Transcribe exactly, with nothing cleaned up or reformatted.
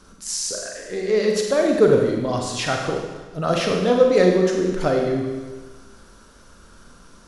It's, uh, it's very good of you, Master Shackle, and I shall never be able to repay you.